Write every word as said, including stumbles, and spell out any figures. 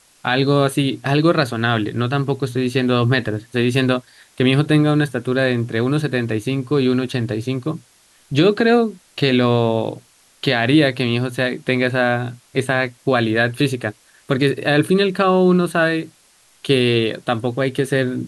Algo así, algo razonable. No tampoco estoy diciendo dos metros. Estoy diciendo que mi hijo tenga una estatura de entre uno setenta y cinco y uno ochenta y cinco. Yo creo que lo que haría que mi hijo sea, tenga esa, esa cualidad física. Porque al fin y al cabo uno sabe que tampoco hay que ser